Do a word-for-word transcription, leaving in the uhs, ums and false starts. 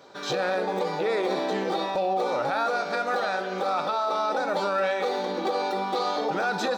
And he gave to the poor, had a hammer and a heart and a brain. Now just